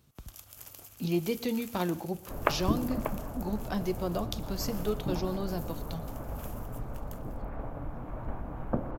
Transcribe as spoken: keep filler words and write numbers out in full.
Il est détenu par le groupe Jang, groupe indépendant qui possède d'autres journaux importants.